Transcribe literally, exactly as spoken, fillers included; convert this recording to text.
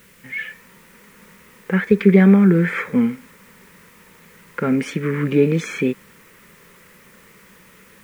particulièrement le front, comme si vous vouliez lisser